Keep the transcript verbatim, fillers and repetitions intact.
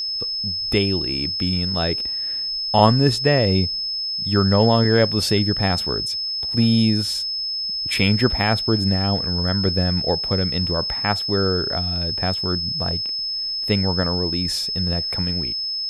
daily being like, on this day, you're no longer able to save your passwords. Please change your passwords now and remember them, or put them into our password, uh, password like thing we're going to release in the next coming week.